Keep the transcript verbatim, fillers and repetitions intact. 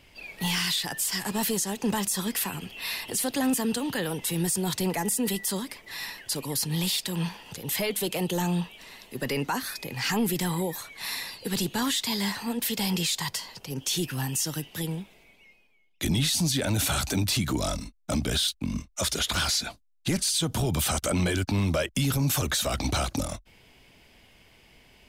Ja, Schatz, aber wir sollten bald zurückfahren. Es wird langsam dunkel und wir müssen noch den ganzen Weg zurück. Zur großen Lichtung, den Feldweg entlang, über den Bach, den Hang wieder hoch, über die Baustelle und wieder in die Stadt, den Tiguan zurückbringen. Genießen Sie eine Fahrt im Tiguan, am besten auf der Straße. Jetzt zur Probefahrt anmelden bei Ihrem Volkswagen-Partner.